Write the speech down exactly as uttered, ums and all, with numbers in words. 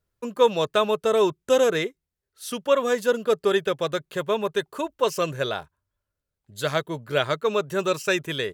ଙ୍କ ମତାମତର ଉତ୍ତରରେ ସୁପରଭାଇଜରଙ୍କ ତ୍ୱରିତ ପଦକ୍ଷେପ ମୋତେ ଖୁବ୍ ପସନ୍ଦ ହେଲା, ଯାହାକୁ ଗ୍ରାହକ ମଧ୍ୟ ଦର୍ଶାଇଥିଲେ।